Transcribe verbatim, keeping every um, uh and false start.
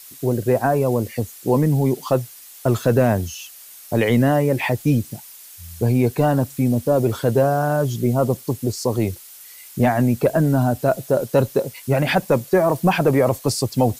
والرعاية والحفظ، ومنه يؤخذ الخداج، العناية الحثيثة، فهي كانت في مثاب الخداج لهذا الطفل الصغير، يعني كأنها ت... ت... ترت... يعني حتى بتعرف ما حدا بيعرف قصة موت